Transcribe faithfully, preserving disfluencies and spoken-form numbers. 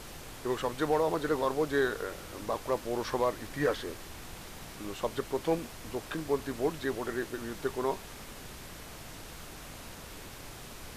এবং সবচেয়ে বড় আমার যেটা গর্ব যে বাঁকুড়া পৌরসভার ইতিহাসে সবচেয়ে প্রথম দক্ষিণপন্থী ভোট, যে ভোটের বিরুদ্ধে কোনো